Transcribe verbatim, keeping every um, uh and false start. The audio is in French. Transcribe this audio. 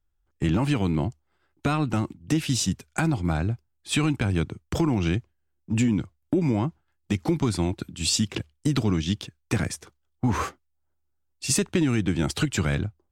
et l'environnement parlent d'un déficit anormal sur une période prolongée d'une, au moins, des composantes du cycle hydrologique terrestre. Ouf. Si cette pénurie devient structurelle,